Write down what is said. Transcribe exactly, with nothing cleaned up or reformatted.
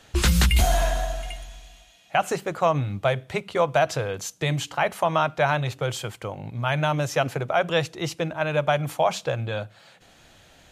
Herzlich willkommen bei Pick Your Battles, dem Streitformat der Heinrich-Böll-Stiftung. Mein Name ist Jan-Philipp Albrecht, ich bin einer der beiden Vorstände.